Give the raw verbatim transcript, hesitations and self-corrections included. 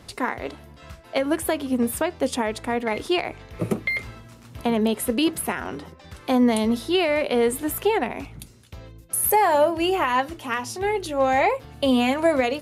card. It looks like you can swipe the charge card right here. And it makes a beep sound. And then here is the scanner. So we have cash in our drawer and we're ready